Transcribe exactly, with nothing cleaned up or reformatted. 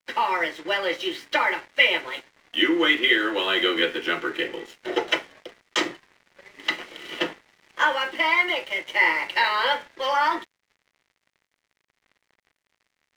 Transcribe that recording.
car as well as you start a family. You wait here while I go get the jumper cables. Oh, a panic attack, huh? Well, I'll...